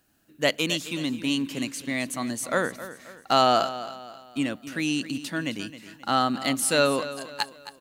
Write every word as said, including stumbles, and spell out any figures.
that any human being can experience on this earth, uh, you know, pre-eternity. Um, and so